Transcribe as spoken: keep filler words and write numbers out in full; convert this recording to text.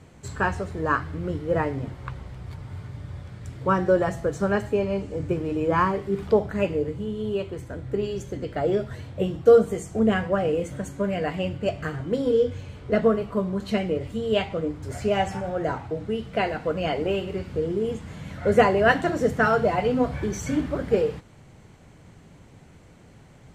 casos la migraña. Cuando las personas tienen debilidad y poca energía, que están tristes, decaídos, entonces un agua de estas pone a la gente a mil, la pone con mucha energía, con entusiasmo, la ubica, la pone alegre, feliz, o sea, levanta los estados de ánimo. Y sí, porque